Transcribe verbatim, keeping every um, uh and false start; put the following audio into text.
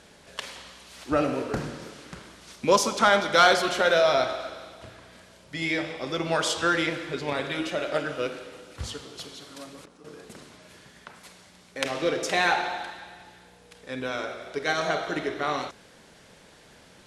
run them over. Most of the times, the guys will try to uh, be a little more sturdy, is when I do try to underhook. Circle this way so I can run a little bit. And I'll go to tap, and uh, the guy will have pretty good balance.